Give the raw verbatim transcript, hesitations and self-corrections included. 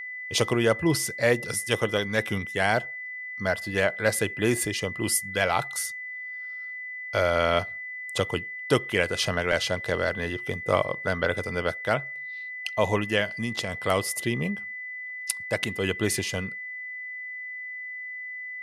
és akkor ugye a plusz egy, az gyakorlatilag nekünk jár, mert ugye lesz egy PlayStation Plus Deluxe, csak hogy tökéletesen meg lehessen keverni egyébként az embereket a nevekkel, ahol ugye nincsen cloud streaming, tekintve, hogy a PlayStation